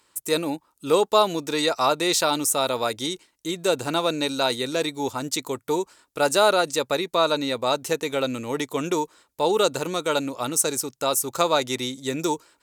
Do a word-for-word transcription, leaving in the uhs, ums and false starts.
ಅಗಸ್ತ್ಯನು ಲೋಪಾಮುದ್ರೆಯ ಆದೇಶಾನುಸಾರವಾಗಿ ಇದ್ದ ಧನವನ್ನೆಲ್ಲಾ ಎಲ್ಲರಿಗೂ ಹಂಚಿಕೊಟ್ಟು ಪ್ರಜಾರಾಜ್ಯ ಪರಿಪಾಲನೆಯ ಬಾಧ್ಯತೆಗಳನ್ನು ನೋಡಿಕೊಂಡು ಪೌರಧರ್ಮಗಳನ್ನು ಅನುಸರಿಸುತ್ತಾ ಸುಖವಾಗಿರಿ ಎಂದು